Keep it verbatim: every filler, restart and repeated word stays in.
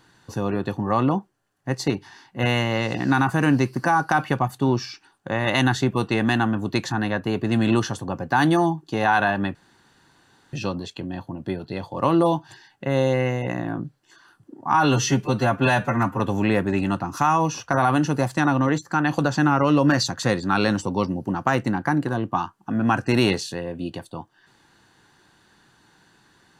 θεωρεί ότι έχουν ρόλο. Έτσι. Ε, να αναφέρω ενδεικτικά κάποιοι από αυτούς. Ε, ένας είπε ότι εμένα με βουτήξανε γιατί επειδή μιλούσα στον καπετάνιο και άρα με ζώντες και με έχουν πει ότι έχω ρόλο. Ε, άλλος είπε ότι απλά έπαιρνα πρωτοβουλία επειδή γινόταν χάος. Καταλαβαίνεις ότι αυτοί αναγνωρίστηκαν έχοντας ένα ρόλο μέσα, ξέρεις, να λένε στον κόσμο που να πάει, τι να κάνει κτλ. Με μαρτυρίες ε, βγήκε αυτό.